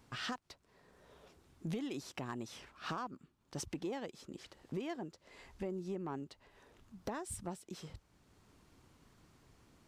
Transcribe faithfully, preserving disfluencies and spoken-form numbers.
hat, will ich gar nicht haben. Das begehre ich nicht. Während, wenn jemand das, was ich